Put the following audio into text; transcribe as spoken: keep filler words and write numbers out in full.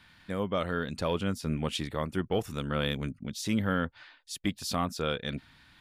know about her intelligence and what she's gone through, both of them really, when, when seeing her speak to Sansa and